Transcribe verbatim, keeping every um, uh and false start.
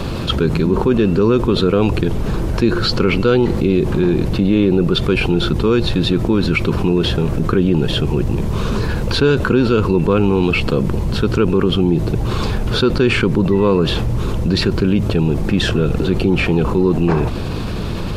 безпеки, виходять далеко за рамки тих страждань і е, тієї небезпечної ситуації, з якою зіштовхнулася Україна сьогодні. Це криза глобального масштабу. Це треба розуміти. Все те, що будувалось десятиліттями після закінчення Холодної